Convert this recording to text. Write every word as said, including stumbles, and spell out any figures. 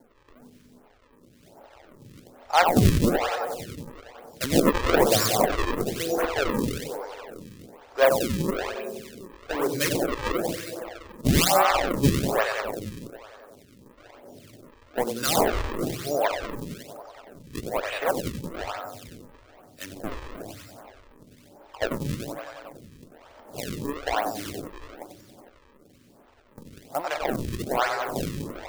I'm going to help you.